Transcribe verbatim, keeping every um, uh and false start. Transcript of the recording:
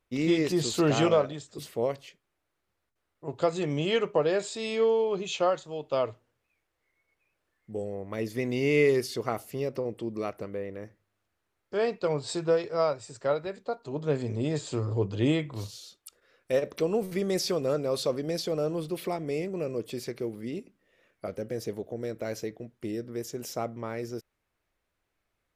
Que, que Isso, os surgiu na cara, lista. os fortes. O Casemiro, parece, e o Richarlison voltaram. Bom, mas Vinícius, Rafinha estão tudo lá também, né? É, então, esse daí, ah, esses caras devem estar tudo, né? Vinícius, Rodrigo. É, porque eu não vi mencionando, né? Eu só vi mencionando os do Flamengo na notícia que eu vi. Eu até pensei, vou comentar isso aí com o Pedro, ver se ele sabe mais